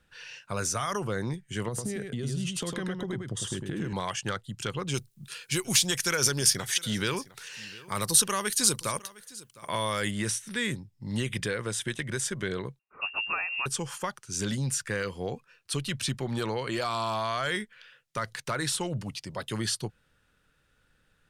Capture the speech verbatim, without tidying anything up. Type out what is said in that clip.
ale zároveň, že vlastně, vlastně jezdíš celkem jakoby po světě, že máš nějaký přehled, že, že už některé země si navštívil a na to se právě chci zeptat, a jestli někde ve světě, kde jsi byl, něco fakt zlínského, co ti připomnělo, jaj, tak tady jsou buď ty Baťovy stopy,